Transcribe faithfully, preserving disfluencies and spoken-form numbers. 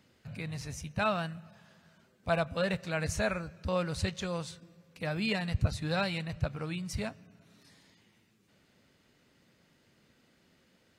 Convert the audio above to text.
que necesitaban para poder esclarecer todos los hechos que había en esta ciudad y en esta provincia.